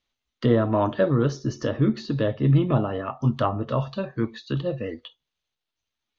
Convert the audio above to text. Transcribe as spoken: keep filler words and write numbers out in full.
Der Mount Everest ist der höchste Berg im Himalaya und damit auch der höchste der Welt.